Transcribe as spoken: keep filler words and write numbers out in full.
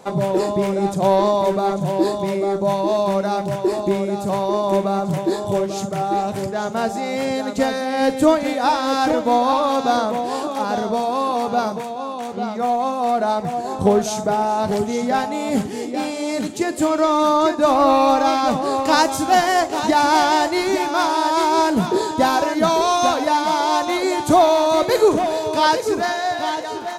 بیتابم میبارم بیتابم خوشبختم از این که توی اربابم اربابم یارم خوشبختی یعنی این که تو را دارم قطره یعنی من دریا یعنی تو بگو قطره